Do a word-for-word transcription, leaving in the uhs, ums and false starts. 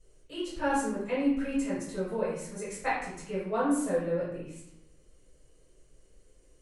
Each person with any pretense to a voice was expected to give one solo at least.